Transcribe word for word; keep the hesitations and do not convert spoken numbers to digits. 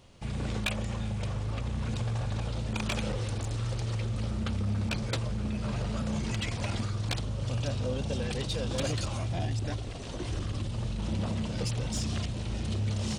Ahorita a la derecha, a la derecha. Ahí está. Ahí está, sí.